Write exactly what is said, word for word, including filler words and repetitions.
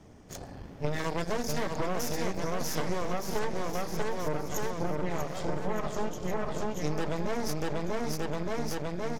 En la competencia podemos seguir hablando por independencia, independencia, independencia, independencia.